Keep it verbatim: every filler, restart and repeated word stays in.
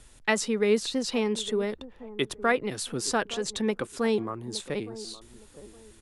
As he raised his hands to it, its brightness was such as to make a flame on his face.